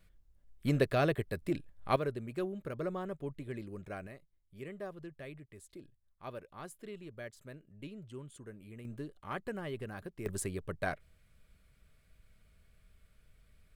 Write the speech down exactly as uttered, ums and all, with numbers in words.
இந்த காலகட்டத்தில், அவரது மிகவும் பிரபலமான போட்டிகளில் ஒன்றான இரண்டாவது டைட் டெஸ்டில் அவர் ஆஸ்திரேலிய பேட்ஸ்மேன் டீன் ஜோன்ஸுடன் இணைந்து ஆட்ட நாயகனாக தேர்வு செய்யப்பட்டார்.